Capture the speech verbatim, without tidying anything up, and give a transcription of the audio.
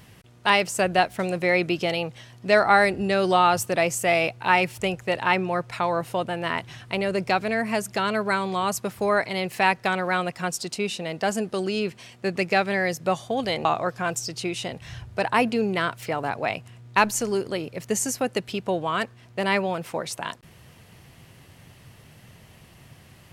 I've said that from the very beginning. There are no laws that I say, I think that I'm more powerful than that. I know the governor has gone around laws before and in fact gone around the Constitution and doesn't believe that the governor is beholden to law or Constitution. But I do not feel that way. Absolutely. If this is what the people want, then I will enforce that.